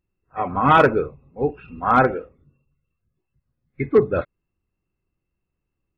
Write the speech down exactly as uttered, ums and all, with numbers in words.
हा मार्ग मोक्ष मार्ग ही तो दर्शन